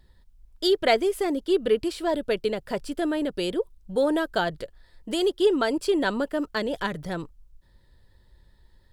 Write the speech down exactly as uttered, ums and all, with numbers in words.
ఈ ప్రదేశానికి బ్రిటిష్ వారు పెట్టిన ఖచ్చితమైన పేరు బోనా కార్డ్, దీనికి మంచి నమ్మకం అని అర్థం.